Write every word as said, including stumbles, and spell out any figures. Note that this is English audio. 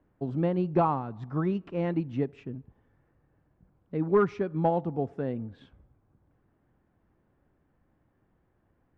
many gods, Greek and Egyptian. They worship multiple things.